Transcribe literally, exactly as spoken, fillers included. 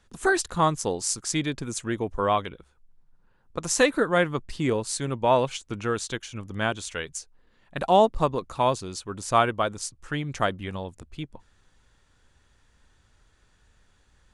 The first consuls succeeded to this regal prerogative, but the sacred right of appeal soon abolished the jurisdiction of the magistrates, and all public causes were decided by the supreme tribunal of the people.